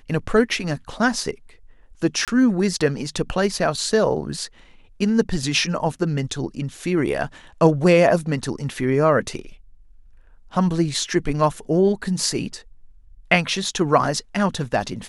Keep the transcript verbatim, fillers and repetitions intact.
In approaching a classic, the true wisdom is to place ourselves in the position of the mental inferior, aware of mental inferiority, humbly stripping off all conceit, anxious to rise out of that inferiority.